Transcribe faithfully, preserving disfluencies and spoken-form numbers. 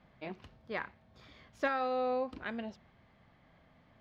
Yeah. So I'm gonna